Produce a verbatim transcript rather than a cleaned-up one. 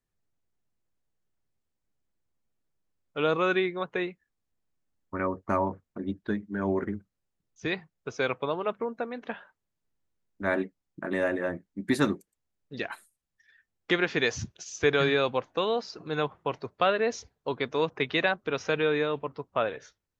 Hola Rodri, ¿cómo estáis? Bueno, Gustavo, aquí estoy, me aburrí. ¿Sí? Entonces respondamos una pregunta mientras. Dale, dale, dale, dale. Empieza tú. Ya. ¿Qué prefieres? ¿Ser odiado por todos, menos por tus padres? ¿O que todos te quieran, pero ser odiado por tus padres?